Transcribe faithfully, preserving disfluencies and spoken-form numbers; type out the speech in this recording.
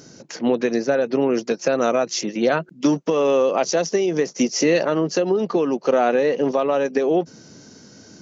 modernizarea drumului județean Arad-Șiria. După această investiție, anunțăm încă o lucrare în valoare de opt